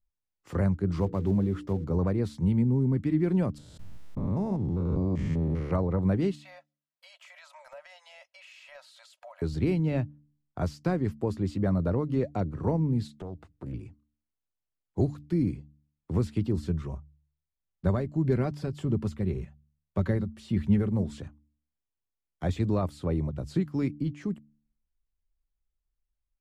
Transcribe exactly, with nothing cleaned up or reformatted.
Фрэнк и Джо подумали, что головорез неминуемо перевернется. Он держал равновесие и через мгновение исчез из поля зрения, оставив после себя на дороге огромный столб пыли. «Ух ты!» — восхитился Джо. «Давай-ка убираться отсюда поскорее, пока этот псих не вернулся». Оседлав свои мотоциклы и чуть